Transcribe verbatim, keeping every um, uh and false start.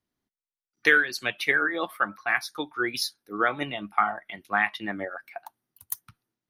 There is material from Classical Greece, the Roman Empire, and Latin America.